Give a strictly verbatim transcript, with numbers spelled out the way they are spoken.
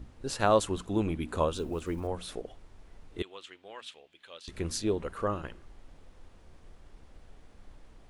This house was gloomy because it was remorseful. It was remorseful because it concealed a crime.